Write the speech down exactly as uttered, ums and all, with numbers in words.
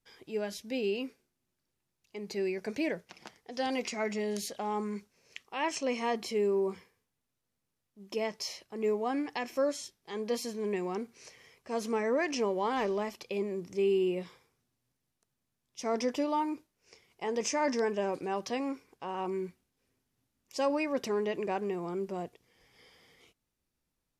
U S B into your computer, and then it charges. Um, I actually had to get a new one at first, and this is the new one, because my original one I left in the charger too long, and the charger ended up melting, um, so we returned it and got a new one. But